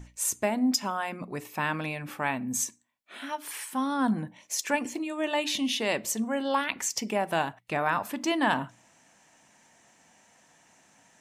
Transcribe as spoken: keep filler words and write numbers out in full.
Spend time with family and friends. Have fun. Strengthen your relationships and relax together. Go out for dinner.